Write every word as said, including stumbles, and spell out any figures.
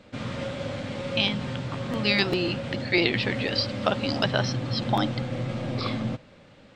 And clearly the creators are just fucking with us at this point.